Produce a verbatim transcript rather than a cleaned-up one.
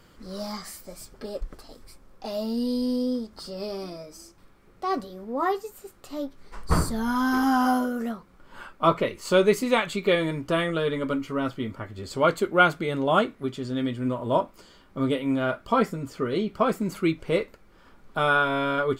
Yes, this bit takes ages. Daddy, why does this take so long? Okay, so this is actually going and downloading a bunch of Raspbian packages. So I took Raspbian Lite, which is an image with not a lot, and we're getting uh, Python three, Python three pip, uh, which